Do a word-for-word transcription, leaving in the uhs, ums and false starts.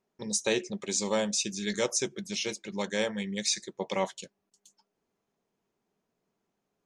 Мы настоятельно призываем все делегации поддержать предлагаемые Мексикой поправки.